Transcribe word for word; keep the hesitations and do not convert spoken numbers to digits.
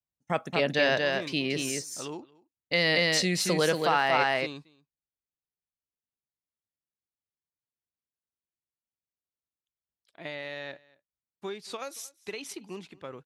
propaganda, propaganda piece, piece in, to, to solidify, solidify é, foi só três segundos que parou.